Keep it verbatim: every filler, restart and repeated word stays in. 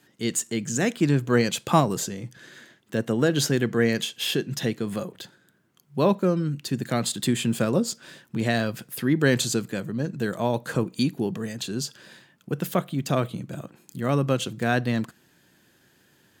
It's executive branch policy that the legislative branch shouldn't take a vote. Welcome to the Constitution, fellas. We have three branches of government. They're all co-equal branches. What the fuck are you talking about? You're all a bunch of goddamn...